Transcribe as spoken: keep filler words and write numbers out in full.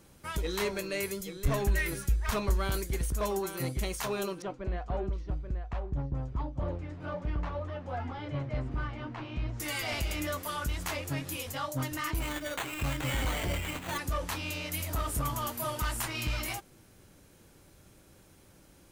Eliminating you posers, come around to get exposed and can't swim, don't jump in that ocean. I'm focused, slow and rolling, but money, that's my ambition. Stacking up all this paper, kid, though when I handle business, I go get it, hustle hard for my city.